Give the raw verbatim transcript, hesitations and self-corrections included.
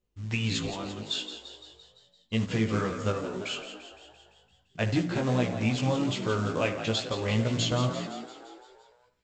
these ones in favor of those. I do kind of like these ones for like just the random stuff.